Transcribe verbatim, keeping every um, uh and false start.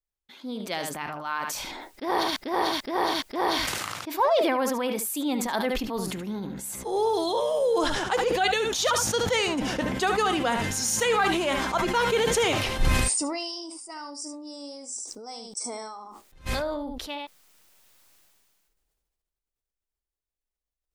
He does that a lot. Ugh, ugh, ugh, ugh. If only there was a way to see into other people's dreams. Ooh, I think I know just the thing. Don't go anywhere. Stay right here. I'll be back in a tick. Three thousand years later. Okay.